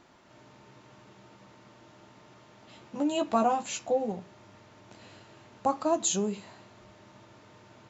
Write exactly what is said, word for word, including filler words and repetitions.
мне пора в школу пока джой